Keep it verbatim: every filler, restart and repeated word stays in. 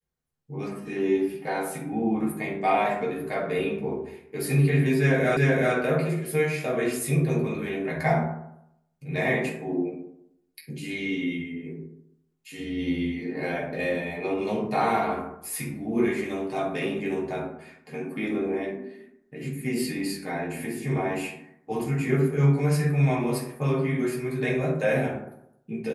Você ficar seguro, ficar em paz, poder ficar bem, pô. Eu sinto que às vezes é, é- é até o que as pessoas talvez sintam quando vêm pra cá, né? Tipo, de, de é, é, não não tá segura, de não estar bem, de não estar tranquila, né? É difícil isso, cara, é difícil demais. Outro dia eu, eu conversei com uma moça que falou que gosta muito da Inglaterra.